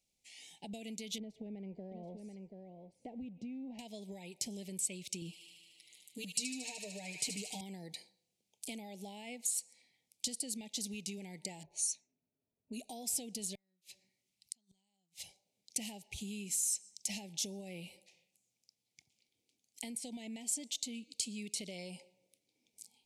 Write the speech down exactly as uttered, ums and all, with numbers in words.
about Indigenous women and girls, women and girls, that we do have a right to live in safety. We do have a right to be honored in our lives just as much as we do in our deaths. We also deserve to love, to have peace, to have joy. And so my message to, to you today